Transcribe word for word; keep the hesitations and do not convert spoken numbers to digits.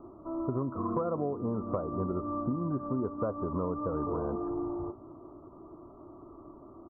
His incredible insight into this fiendishly effective military branch.